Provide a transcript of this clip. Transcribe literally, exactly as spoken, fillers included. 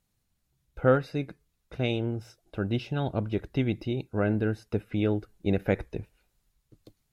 Pirsig claims traditional objectivity renders the field ineffective.